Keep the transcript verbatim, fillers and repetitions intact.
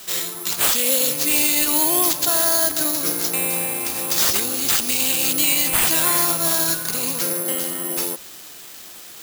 Цепи упадут, все изменится вокруг.